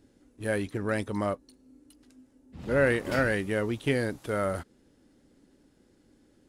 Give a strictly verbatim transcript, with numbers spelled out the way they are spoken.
Yeah, you could rank them up. All right, all right. Yeah, we can't. Uh...